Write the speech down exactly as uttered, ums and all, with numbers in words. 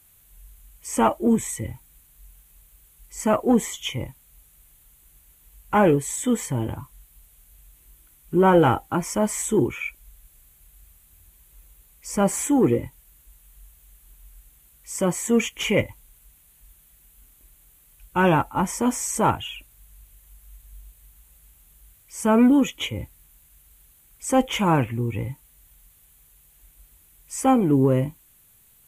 Sause, sausce, ar susara, lala asasur, sasure, sasurce, ara asassar, sallurce, saciarlure, sallue,